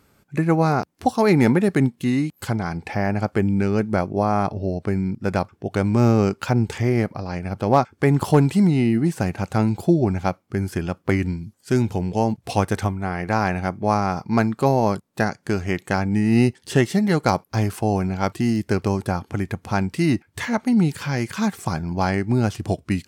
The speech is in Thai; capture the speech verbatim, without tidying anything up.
เรียกได้ว่าพวกเขาเองเนี่ยไม่ได้เป็นกี๊ขนาดแท้นะครับเป็นเนิร์ดแบบว่าโอ้โหเป็นระดับโปรแกรมเมอร์ขั้นเทพอะไรนะครับแต่ว่าเป็นคนที่มีวิสัยทัศน์ทั้งคู่นะครับเป็นศิลปินซึ่งผมก็พอจะทำนายได้นะครับว่ามันก็จะเกิดเหตุการณ์นี้เช่นเดียวกับ iPhone นะครับที่เติบโตจากผลิตภัณฑ์ที่แทบไม่มีใครคาดฝันไว้เมื่อสิบหกปี